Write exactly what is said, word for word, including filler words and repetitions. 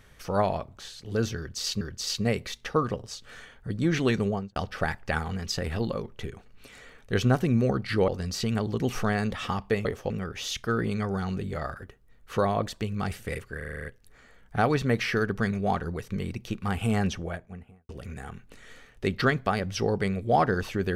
Frogs, lizards, snakes, turtles are usually the ones I'll track down and say hello to. There's nothing more joyful than seeing a little friend hopping or scurrying around the yard. Frogs being my favorite. I always make sure to bring water with me to keep my hands wet when handling them. They drink by absorbing water through their